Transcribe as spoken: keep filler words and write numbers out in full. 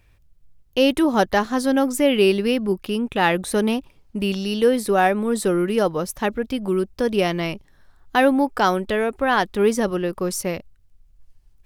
এইটো হতাশাজনক যে ৰে'লৱে বুকিং ক্লাৰ্কজনে দিল্লীলৈ যোৱাৰ মোৰ জৰুৰী অৱস্থাৰ প্ৰতি গুৰুত্ব দিয়া নাই আৰু মোক কাউণ্টাৰৰ পৰা আঁতৰি যাবলৈ কৈছে।